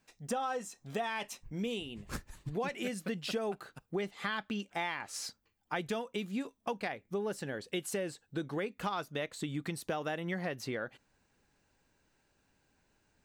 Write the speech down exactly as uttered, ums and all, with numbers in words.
does that mean? What is the joke with happy ass? I don't, if you, okay, the listeners, it says the Great Cosmic, so you can spell that in your heads here.